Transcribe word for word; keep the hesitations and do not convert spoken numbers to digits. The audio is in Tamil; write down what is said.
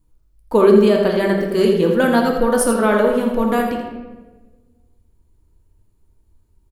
கொழுந்தியா கல்யாணத்துக்கு எவ்வளோ நகை போட சொல்றாளோ என் பொண்டாட்டி.